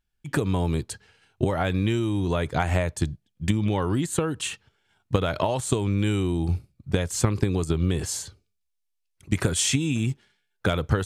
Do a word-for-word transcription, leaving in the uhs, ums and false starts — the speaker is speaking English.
a moment where I knew like I had to do more research, but I also knew that something was amiss because she got a personal